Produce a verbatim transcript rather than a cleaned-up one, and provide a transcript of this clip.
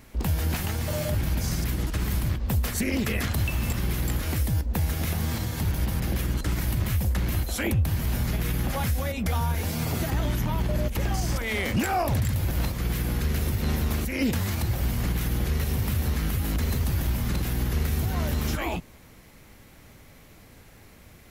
See? See? What way, guys? What the hell is wrong? Get over here! No! See? See?